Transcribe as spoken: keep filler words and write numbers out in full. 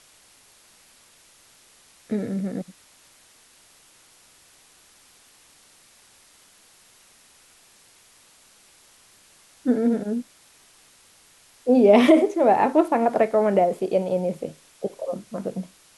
Mhm mhm. Mhm mhm. Iya, coba aku sangat rekomendasiin ini sih, itu maksudnya.